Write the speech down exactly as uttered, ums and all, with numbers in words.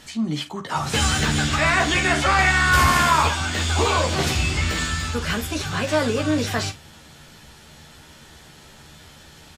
ziemlich gut aus. Du kannst nicht weiterleben, ich verstehe.